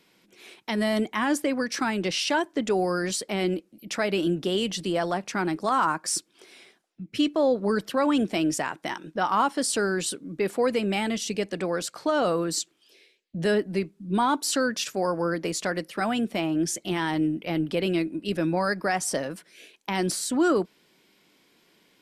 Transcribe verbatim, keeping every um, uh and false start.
And then as they were trying to shut the doors and try to engage the electronic locks, people were throwing things at them. The officers, before they managed to get the doors closed, the the mob surged forward. They started throwing things and, and getting a, even more aggressive. And Swoop